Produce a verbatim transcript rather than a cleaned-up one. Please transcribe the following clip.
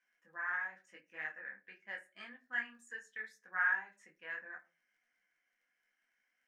thrive together because inflamed sisters thrive together.